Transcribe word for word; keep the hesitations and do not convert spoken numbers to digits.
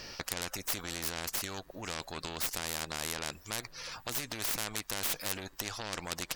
A keleti civilizációk uralkodó osztályánál jelent meg az időszámítás előtti harmadik